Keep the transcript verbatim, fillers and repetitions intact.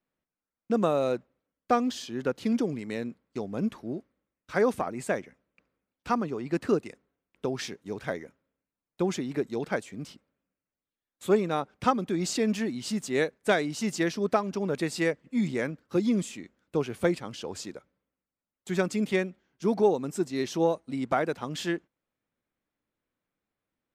那么当时的听众里面有门徒，还有法利赛人，他们有一个特点，都是犹太人，都是一个犹太群体。所以呢，他们对于先知以西结在以西结书当中的这些预言和应许都是非常熟悉的。就像今天，如果我们自己说李白的唐诗，